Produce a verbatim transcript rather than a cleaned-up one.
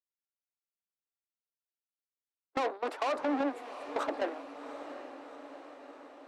那五条通行很漂亮。